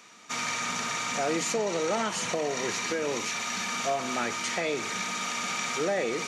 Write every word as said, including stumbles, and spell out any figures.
Now you saw the last hole was drilled on my TAG lathe,